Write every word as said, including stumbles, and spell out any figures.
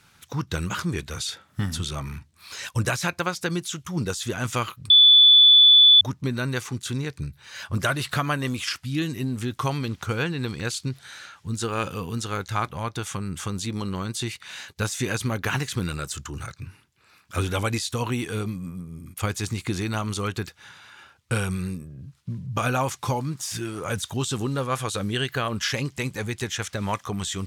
Gut, dann machen wir das hm. zusammen. Und das hat was damit zu tun, dass wir einfach gut miteinander funktionierten. Und dadurch kann man nämlich spielen in Willkommen in Köln, in dem ersten unserer, äh, unserer Tatorte von, von siebenundneunzig, dass wir erstmal gar nichts miteinander zu tun hatten. Also da war die Story, ähm, falls ihr es nicht gesehen haben solltet, ähm, Baldauf kommt äh, als große Wunderwaffe aus Amerika und Schenk denkt, er wird jetzt Chef der Mordkommission,